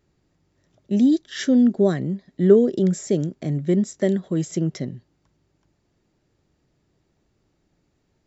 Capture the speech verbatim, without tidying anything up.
Lee Choon Guan Low Ing Sing and Vincent Hoisington